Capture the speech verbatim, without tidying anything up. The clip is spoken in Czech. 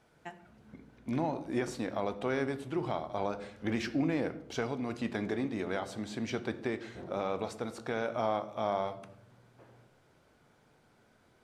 No jasně, ale to je věc druhá. Ale když Unie přehodnotí ten Green Deal, já si myslím, že teď ty uh, vlastenecké a, a